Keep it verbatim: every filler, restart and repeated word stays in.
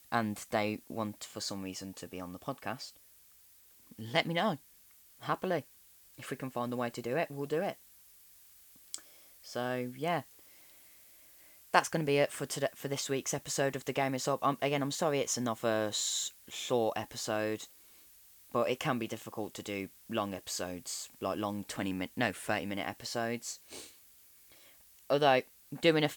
and they want for some reason to be on the podcast, let me know. Happily. If we can find a way to do it, we'll do it. So, yeah. That's going to be it for today, for this week's episode of The Gaming Sob. Um, again, I'm sorry it's another s- short episode, but it can be difficult to do long episodes, like long twenty minute, no, thirty minute episodes. Although, doing a